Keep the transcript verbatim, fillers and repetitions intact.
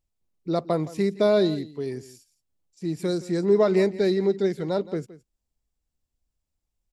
la pancita y pues si, si es muy valiente y muy tradicional, pues